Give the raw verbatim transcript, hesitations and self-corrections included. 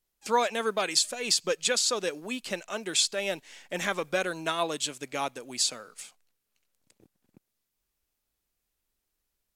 throw it in everybody's face, but just so that we can understand and have a better knowledge of the God that we serve.